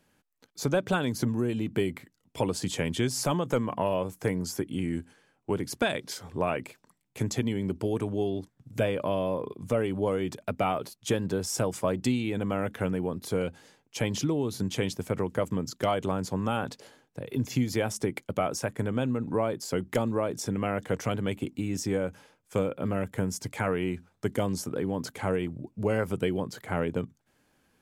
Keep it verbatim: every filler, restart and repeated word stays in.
So they're planning some really big policy changes. Some of them are things that you would expect, like continuing the border wall. They are very worried about gender self-I D in America, and they want to change laws and change the federal government's guidelines on that. They're enthusiastic about Second Amendment rights, so gun rights in America, trying to make it easier for Americans to carry the guns that they want to carry wherever they want to carry them.